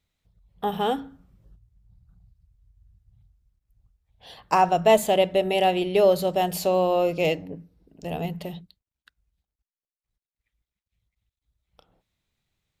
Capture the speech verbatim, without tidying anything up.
Ah. Ah, vabbè, sarebbe meraviglioso, penso che veramente.